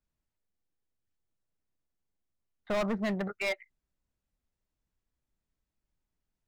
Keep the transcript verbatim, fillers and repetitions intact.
चौबीस घंटे तो क्या।